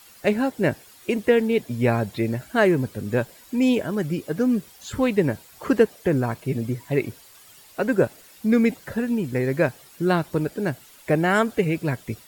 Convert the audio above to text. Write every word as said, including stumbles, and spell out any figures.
ꯑꯩꯍꯥꯛꯅ ꯏꯟꯇꯔꯅꯦꯠ ꯌꯥꯗ꯭ꯔꯦꯅ ꯍꯥꯏꯕ ꯃꯇꯝꯗ ꯃꯤ ꯑꯃꯗꯤ ꯑꯗꯨꯝ ꯁꯣꯏꯗꯅ ꯈꯨꯗꯛꯇ ꯂꯥꯛꯀꯦꯅꯗꯤ ꯍꯥꯏꯔꯛꯏ, ꯑꯗꯨꯒ ꯅꯨꯃꯤꯠ ꯈꯔꯅꯤ ꯂꯩꯔꯒ ꯂꯥꯛꯄ ꯅꯠꯇꯅ ꯀꯅꯥꯝꯇ ꯍꯦꯛ ꯂꯥꯛꯇꯦ꯫